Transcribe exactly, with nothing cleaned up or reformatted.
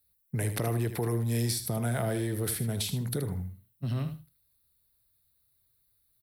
nejpravděpodobněji stane i ve finančním trhu. Mm-hmm.